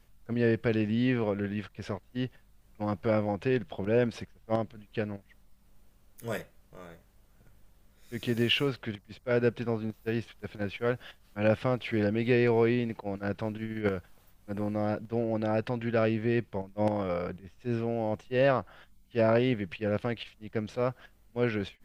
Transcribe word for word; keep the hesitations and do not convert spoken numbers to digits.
Comme il n'y avait pas les livres, le livre qui est sorti, ils l'ont un peu inventé. Le problème, c'est que ça sort un peu du canon. Ouais, ouais. Que qu'il y ait des choses que tu puisses pas adapter dans une série, c'est tout à fait naturel. Mais à la fin, tu es la méga héroïne qu'on a attendu, euh, dont on a, dont on a attendu l'arrivée pendant euh, des saisons entières, qui arrive et puis à la fin qui finit comme ça. Moi, je suis